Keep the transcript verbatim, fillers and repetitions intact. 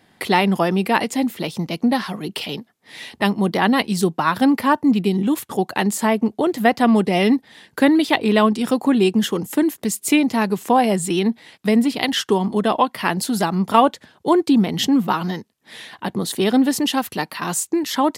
kleinräumiger als ein flächendeckender Hurricane. Dank moderner Isobarenkarten, die den Luftdruck anzeigen, und Wettermodellen können Michaela und ihre Kollegen schon fünf bis zehn Tage vorher sehen, wenn sich ein Sturm oder Orkan zusammenbraut, und die Menschen warnen. Atmosphärenwissenschaftler Carsten schaut